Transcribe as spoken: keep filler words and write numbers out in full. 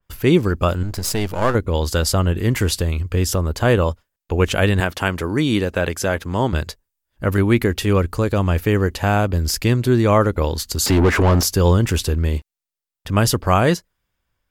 favorite button to save articles that sounded interesting based on the title, but which I didn't have time to read at that exact moment. Every week or two, I'd click on my favorite tab and skim through the articles to see which ones still interested me. To my surprise,